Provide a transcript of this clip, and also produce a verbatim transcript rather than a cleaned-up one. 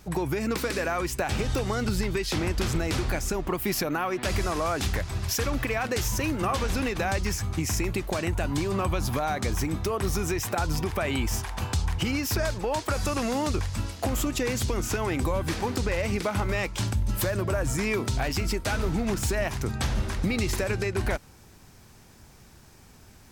O governo federal está retomando os investimentos na educação profissional e tecnológica. Serão criadas cem novas unidades e cento e quarenta mil novas vagas em todos os estados do país. E isso é bom para todo mundo. Consulte a expansão em gov ponto br barra M E C. Fé no Brasil, a gente tá no rumo certo. Ministério da Educação.